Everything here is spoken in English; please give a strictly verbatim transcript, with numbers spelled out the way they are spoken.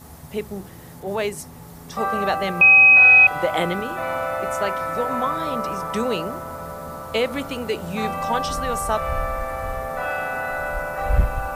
People always talking about their mind, the enemy. It's like your mind is doing everything that you've consciously or sub